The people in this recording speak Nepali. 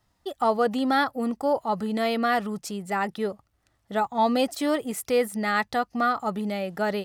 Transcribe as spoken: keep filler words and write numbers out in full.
अवधिमा उनको अभिनयमा रुचि जाग्यो र अमेच्योर स्टेज नाटकमा अभिनय गरे।